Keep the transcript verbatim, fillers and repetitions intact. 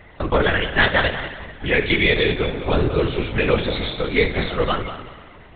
Por la ventana. Y aquí viene el don Juan con sus melosas historietas robando.